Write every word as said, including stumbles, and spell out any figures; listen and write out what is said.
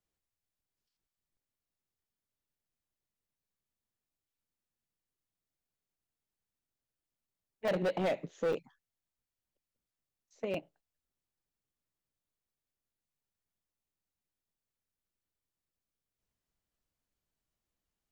Perde- eh, sì, sì.